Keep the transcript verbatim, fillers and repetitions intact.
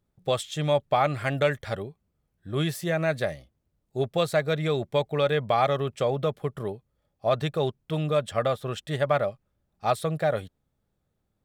ପଶ୍ଚିମ ପାନ୍‌ହାଣ୍ଡଲ୍‌ଠାରୁ ଲୁଇସିଆନା ଯାଏଁ ଉପସାଗରୀୟ ଉପକୂଳରେ ବାରରୁ ଚଉଦ ଫୁଟ୍‌ରୁ ଅଧିକ ଉତ୍ତୁଙ୍ଗ ଝଡ଼ ସୃଷ୍ଟି ହେବାର ଆଶଙ୍କା ରହି ।